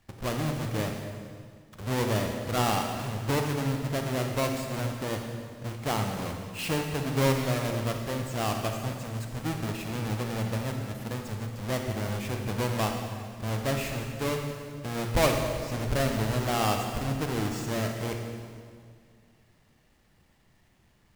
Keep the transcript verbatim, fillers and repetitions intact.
Qualifiche dove tra gomme dimenticate dal box durante il cambio, scelte di gomme di partenza abbastanza discutibili, Cilini come ha bagnato a differenza di tutti gli altri che hanno scelto gomma d'asciutto, eh, poi si riprende nella sprint race e